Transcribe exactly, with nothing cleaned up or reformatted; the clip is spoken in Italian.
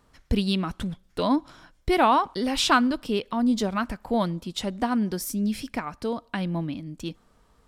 prima tutto, però lasciando che ogni giornata conti, cioè dando significato ai momenti.